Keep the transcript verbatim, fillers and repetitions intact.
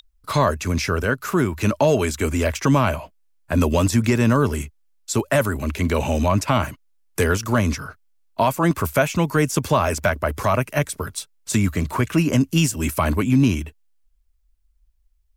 Card to ensure their crew can always go the extra mile. And the ones who get in early so everyone can go home on time. There's Grainger, offering professional-grade supplies backed by product experts so you can quickly and easily find what you need.